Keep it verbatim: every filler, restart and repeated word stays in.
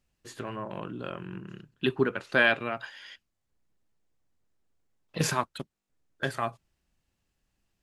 esistono il, um, le cure per terra. Esatto, esatto.